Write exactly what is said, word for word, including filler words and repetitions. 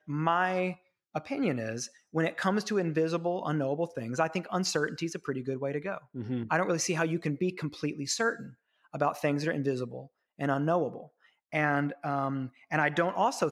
my opinion is when it comes to invisible, unknowable things, I think uncertainty is a pretty good way to go. Mm-hmm. I don't really see how you can be completely certain about things that are invisible and unknowable. And, um, and I don't also